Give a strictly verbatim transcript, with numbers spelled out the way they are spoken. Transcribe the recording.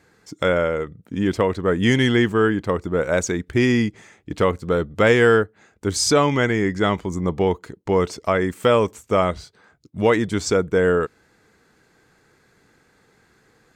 Uh, you talked about Unilever, you talked about S A P, you talked about Bayer. There's so many examples in the book, but I felt that what you just said there